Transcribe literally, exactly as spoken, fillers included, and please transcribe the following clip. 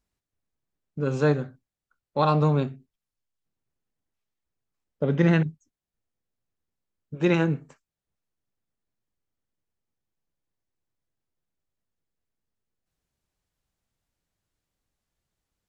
ده ازاي ده؟ ولا عندهم ايه؟ طب اديني هنت. اديني هنت.